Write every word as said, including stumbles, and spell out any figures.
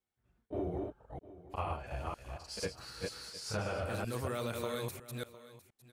four, five, six, seven. There's another elephant.